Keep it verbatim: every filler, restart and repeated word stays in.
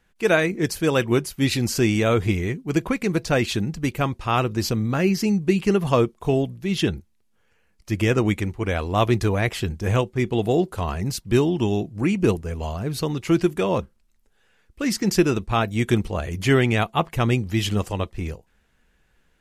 G'day, it's Phil Edwards, Vision C E O here, with a quick invitation to become part of this amazing beacon of hope called Vision. Together we can put our love into action to help people of all kinds build or rebuild their lives on the truth of God. Please consider the part you can play during our upcoming Vision-a-thon appeal.